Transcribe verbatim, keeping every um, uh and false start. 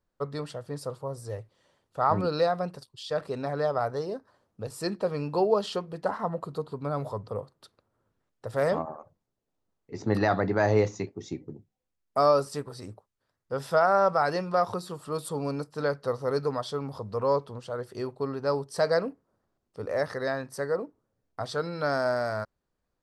دي مش عارفين يصرفوها ازاي. فعملوا مم. اللعبة انت تخشها كأنها لعبة عادية، بس انت من جوه الشوب بتاعها ممكن تطلب منها مخدرات. انت فاهم؟ اه، اسم اللعبة دي بقى هي السيكو سيكو دي. اه، سيكو سيكو. فبعدين بقى خسروا فلوسهم، والناس طلعت تطاردهم عشان المخدرات ومش عارف ايه وكل ده، واتسجنوا في الاخر، يعني اتسجنوا عشان